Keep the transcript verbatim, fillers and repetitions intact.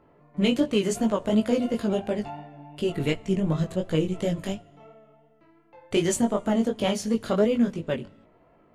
નહીં તો તેજસના પપ્પાને કઈ રીતે ખબર પડે કે એક વ્યક્તિનું મહત્વ કઈ રીતે અંકાય? તેજસના પપ્પાને તો ક્યાંય સુધી ખબર નહોતી પડી